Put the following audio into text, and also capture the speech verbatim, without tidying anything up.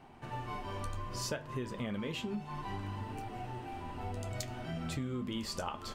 set his animation to be stopped.